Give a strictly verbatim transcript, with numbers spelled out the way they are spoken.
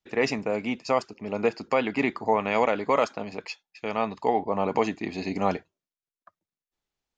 esindaja kiitis aastat, mil on tehtud palju kirikuhoone ja oreli korrastamiseks, see on andnud kogukonnale positiivse signaali.